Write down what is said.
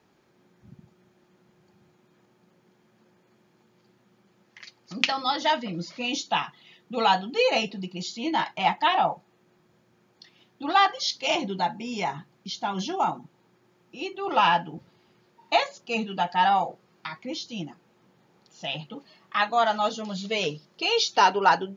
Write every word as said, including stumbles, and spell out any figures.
Então, nós já vimos quem está do lado direito de Cristina é a Carol. Do lado esquerdo da Bia está o João. E do lado esquerdo da Carol, a Cristina. Certo? Agora, nós vamos ver quem está do lado